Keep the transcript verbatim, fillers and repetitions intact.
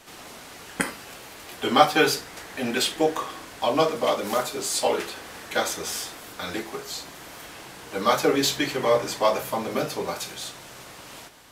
The matters in this book are not about the matters solid, gases and liquids. The matter we speak about is about the fundamental matters.